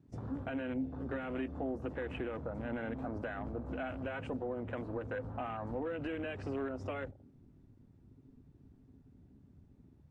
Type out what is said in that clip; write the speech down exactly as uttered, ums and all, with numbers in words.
and then gravity pulls the parachute open, and then it comes down. The, the actual balloon comes with it. Um, what we're going to do next is we're going to start